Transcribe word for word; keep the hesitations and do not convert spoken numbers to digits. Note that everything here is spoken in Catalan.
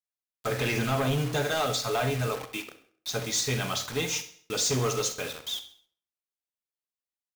perquè li donava íntegre el salari de la botiga, satisfent amb escreix les seues despeses.